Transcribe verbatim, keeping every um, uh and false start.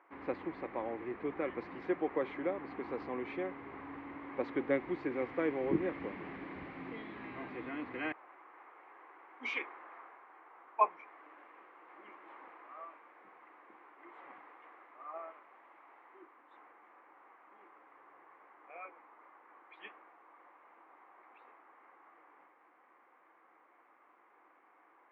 Ça se trouve, ça part en vrille totale, parce qu'il sait pourquoi je suis là, parce que ça sent le chien, parce que d'un coup, ses instincts, ils vont revenir, quoi. Non, c'est jamais, parce que là... Couché. Pas bouger.